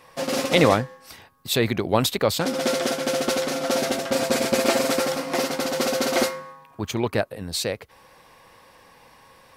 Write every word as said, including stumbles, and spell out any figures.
Anyway, so you could do it one staccato, which we'll look at in a sec.